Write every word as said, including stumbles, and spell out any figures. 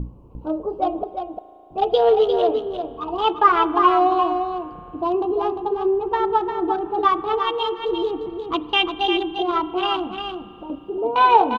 हमको centre centre क्यों नहीं है? अरे पागल, सेंटर क्लास तो मम्मी पापा का बोल के लाता है, अच्छा अच्छा गिफ्ट लाते हैं सच में।